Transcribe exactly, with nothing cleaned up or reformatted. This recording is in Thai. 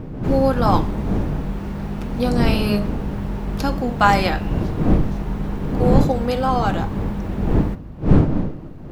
พูดหรอกยังไงถ้ากูไปอ่ะกูก็คงไม่รอดอ่ะ